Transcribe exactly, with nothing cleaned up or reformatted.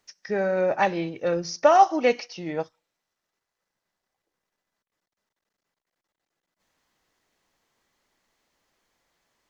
Que, allez, euh, sport ou lecture?